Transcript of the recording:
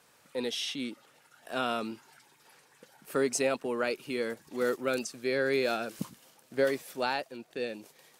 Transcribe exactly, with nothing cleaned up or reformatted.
in a sheet. Um, for example, right here, where it runs very, uh, very flat and thin.